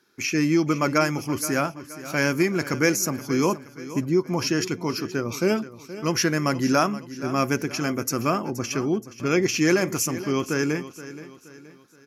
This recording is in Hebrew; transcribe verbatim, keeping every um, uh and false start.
שיהיו במגע עם אוכלוסייה, חייבים לקבל סמכויות, בדיוק כמו שיש לכל שוטר אחר, לא משנה מה גילם, ומה הוותק שלהם בצבא או בשירות, ברגע שיהיה להם את הסמכויות האלה,